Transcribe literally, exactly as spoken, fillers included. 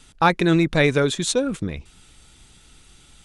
I can only pay those who serve me.